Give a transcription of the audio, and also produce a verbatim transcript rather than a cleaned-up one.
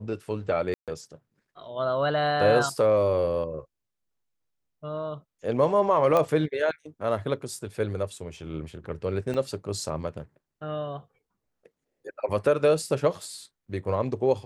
ردت فولت عليه يا اسطى ولا ده يا ولا اسطى. اه المهم هم عملوها فيلم يعني. انا هحكي لك قصه الفيلم نفسه مش ال... مش الكرتون. الاثنين نفس القصه عامه. اه الافاتار ده يا اسطى شخص بيكون عنده قوه